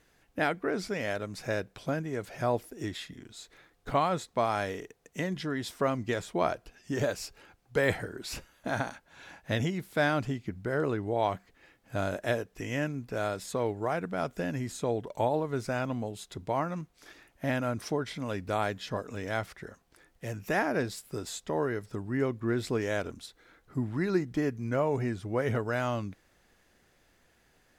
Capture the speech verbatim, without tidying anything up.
Now, Grizzly Adams had plenty of health issues caused by injuries from, guess what? Yes, bears. And he found he could barely walk uh, at the end. Uh, so right about then, he sold all of his animals to Barnum and unfortunately died shortly after. And that is the story of the real Grizzly Adams, who really did know his way around.